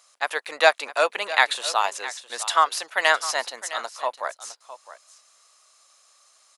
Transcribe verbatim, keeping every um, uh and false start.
After conducting opening exercises, Miz Thompson pronounced sentence on the culprits.